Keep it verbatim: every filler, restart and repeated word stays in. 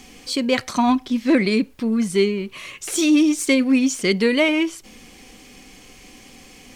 Monsieur Bertrand qui veut l'épouser. Si c'est oui, c'est de l'espoir.